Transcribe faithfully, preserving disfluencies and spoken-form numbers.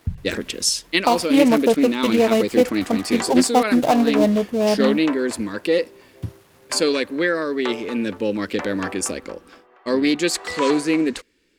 yeah. purchase. And also anytime between now and halfway through twenty twenty-two. So this is what I'm calling Schrodinger's market. So like, where are we in the bull market, bear market cycle? Are we just closing the